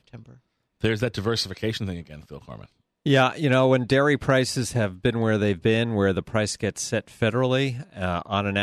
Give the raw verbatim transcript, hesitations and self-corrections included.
September. There's that diversification thing again, Phil Corman. Yeah, you know, when dairy prices have been where they've been, where the price gets set federally uh, on an